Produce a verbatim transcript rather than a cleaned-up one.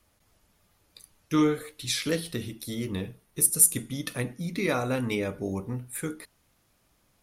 Durch die schlechte Hygiene ist das Gebiet ein idealer Nährboden für Krebse.